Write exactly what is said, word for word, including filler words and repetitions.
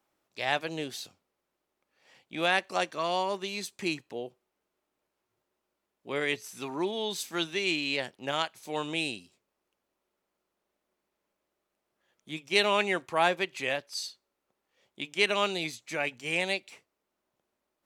Gavin Newsom, you act like all these people where it's the rules for thee, not for me. You get on your private jets. You get on these gigantic